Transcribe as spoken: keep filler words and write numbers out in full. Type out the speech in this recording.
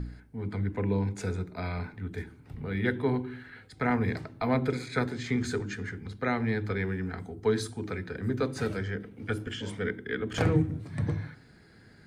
tam vypadlo C Z a Duty. Jako správný amatér začátečník se učím všechno správně, tady vidím nějakou pojistku, tady to je imitace, takže bezpečný směr je dopředu.